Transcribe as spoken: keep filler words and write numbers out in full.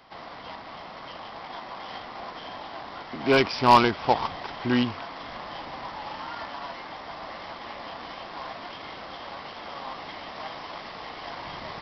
Direction les fortes pluies.